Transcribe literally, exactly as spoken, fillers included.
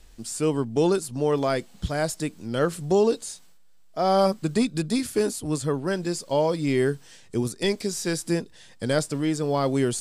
silver bullets, more like plastic Nerf bullets. Uh, the de the defense was horrendous all year. It was inconsistent, and that's the reason why we are